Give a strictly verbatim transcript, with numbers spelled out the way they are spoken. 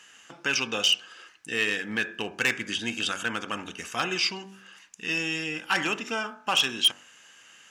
παίζοντας ε, με το πρέπει της νίκης να χρέματα πάνω το κεφάλι σου, ε, αλλιώτικα πας